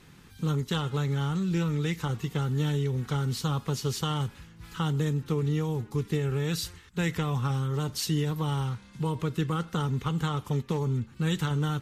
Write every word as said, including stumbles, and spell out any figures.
หลังจากรายงานเรื่องเลขาธิการใหญ่องค์การสหประชาชาติท่านแอนโตนิโอกูเตเรสได้กล่าวหารัสเซียว่าบ่ปฏิบัติตามพันธะของตนในฐานะ